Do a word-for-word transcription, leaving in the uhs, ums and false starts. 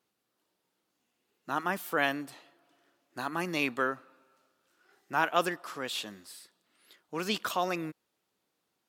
Not my friend, not my neighbor, not other Christians. What is he calling